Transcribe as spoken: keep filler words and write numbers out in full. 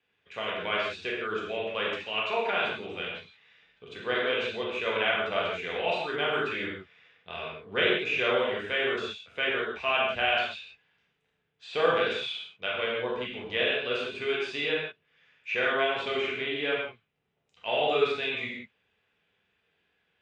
electronic devices, stickers, wall plates, clocks, all kinds of cool things. So it's a great way to support the show and advertise the show. Also remember to uh, rate the show on your favorite, favorite podcast service. That way more people get it, listen to it, see it, share around social media. All those things you